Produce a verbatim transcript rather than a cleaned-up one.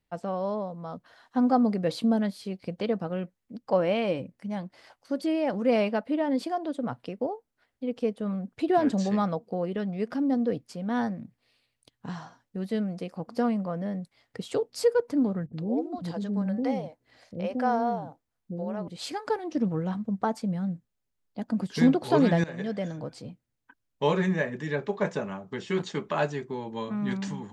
가서 막 한 과목에 몇십만 원씩 이렇게 때려 박을 거에 그냥 굳이 우리 애가 필요한 시간도 좀 아끼고 이렇게 좀 필요한 그렇지. 정보만 얻고 이런 유익한 면도 있지만 아, 요즘 이제 걱정인 거는 그 쇼츠 같은 거를 음, 너무 자주 맞아요. 보는데 맞아요. 애가 뭐라고 네. 그러지? 시간 가는 줄을 몰라 한번 빠지면 약간 그 그 중독성이 난 어른이나, 염려되는 거지. 어른이나 애들이랑 똑같잖아. 그 쇼츠 빠지고, 뭐, 음. 유튜브